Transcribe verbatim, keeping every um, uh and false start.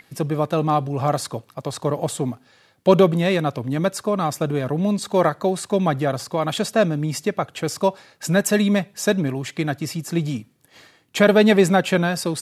Víc obyvatel má Bulharsko, a to skoro osm. Podobně je na tom Německo, následuje Rumunsko, Rakousko, Maďarsko a na šestém místě pak Česko s necelými sedmi lůžky na tisíc lidí. Červeně vyznačené jsou